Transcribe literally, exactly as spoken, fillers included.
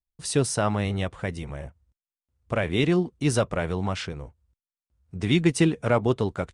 Все самое необходимое. Проверил и заправил машину. Двигатель работал как